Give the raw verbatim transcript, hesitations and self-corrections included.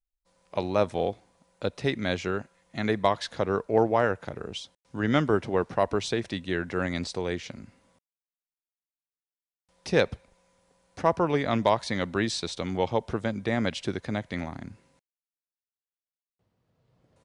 a level, a tape measure, and a box cutter or wire cutters. Remember to wear proper safety gear during installation. Tip: properly unboxing a Breeze system will help prevent damage to the connecting line.